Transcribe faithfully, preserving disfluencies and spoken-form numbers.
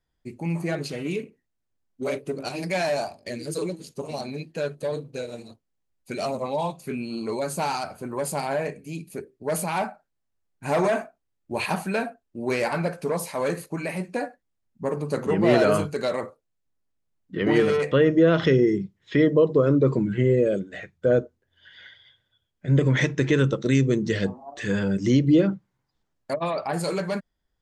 بيكون فيها مشاهير، وبتبقى حاجه يعني عايز اقول لك اختراع ان انت تقعد في الاهرامات، في الوسع في الوسعه دي، في واسعه هوا وحفله، وعندك تراث حواليك في كل حته. برضو تجربه لازم جميلة. تجربها. جميلة. طيب يا أخي، في برضو عندكم اللي هي الحتات، عندكم حتة كده تقريبا جهة آه، ليبيا. اه عايز اقول لك بقى،